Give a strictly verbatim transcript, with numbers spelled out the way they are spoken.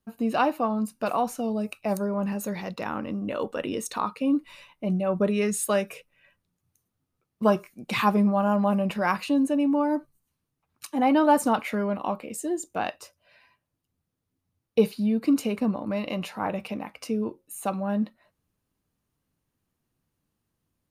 these iPhones, but also, like, everyone has their head down and nobody is talking and nobody is, like like, having one-on-one interactions anymore. And I know that's not true in all cases, but if you can take a moment and try to connect to someone